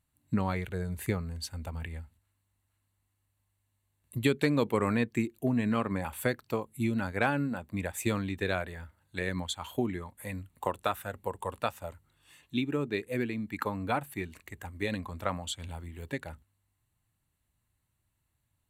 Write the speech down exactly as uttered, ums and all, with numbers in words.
No hay redención en Santa María. Yo tengo por Onetti un enorme afecto y una gran admiración literaria. Leemos a Julio en Cortázar por Cortázar, libro de Evelyn Picón Garfield, que también encontramos en la biblioteca.